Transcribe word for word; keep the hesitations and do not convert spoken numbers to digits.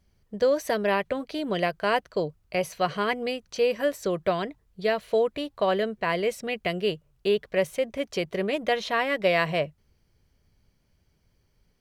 दो सम्राटों की मुलाकात को एस्फ़हान में चेहल सोटॉन या फ़ोर्टी कॉलम पैलेस में टंगे एक प्रसिद्ध चित्र में दर्शाया गया है।